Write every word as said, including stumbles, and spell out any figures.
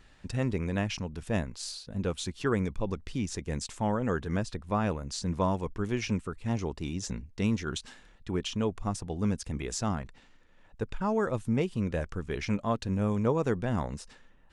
Tending the national defense and of securing the public peace against foreign or domestic violence involve a provision for casualties and dangers to which no possible limits can be assigned. The power of making that provision ought to know no other bounds